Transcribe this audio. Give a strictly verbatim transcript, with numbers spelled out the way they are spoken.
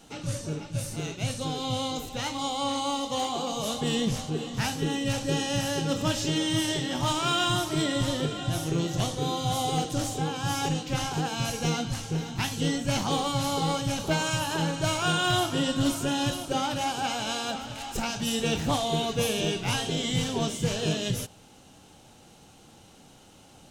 همه گفتم آقامی همه دل خوشی هامی امروز ها با تو سر کردم انگیزه های فردامی دوست دارم تعبیر خواب منی حسین